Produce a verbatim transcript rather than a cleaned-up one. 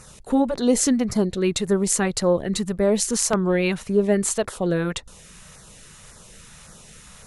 Corbett listened intently to the recital and to the barrister's summary of the events that followed.